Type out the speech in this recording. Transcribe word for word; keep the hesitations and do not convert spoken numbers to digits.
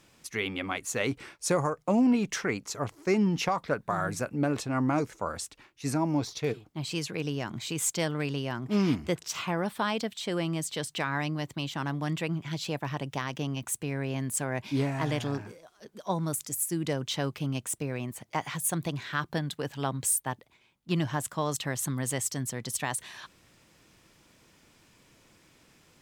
dream, you might say. So her only treats are thin chocolate bars that melt in her mouth first. She's almost two. Now, she's really young. She's still really young. Mm. The terrified of chewing is just jarring with me, Sean. I'm wondering, has she ever had a gagging experience or a, yeah. a little, almost a pseudo-choking experience? Has something happened with lumps that, you know, has caused her some resistance or distress?